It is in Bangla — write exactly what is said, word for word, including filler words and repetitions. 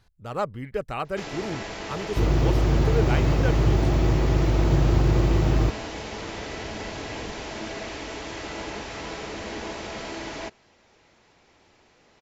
দাদা, বিলটা তাড়াতাড়ি করুন! আমি তো সেই দশ মিনিট ধরে লাইনেই দাঁড়িয়ে রয়েছি।